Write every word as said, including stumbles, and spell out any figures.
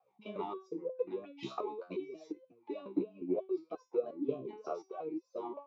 Нация, человеческого кризиса, первый его распространение составит сам.